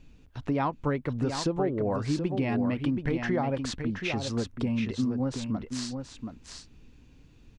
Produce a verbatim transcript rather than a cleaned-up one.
At the outbreak of the, the Civil War, he Civil began War, making he began patriotic making speeches patriotic that gained enlistments. enlistments.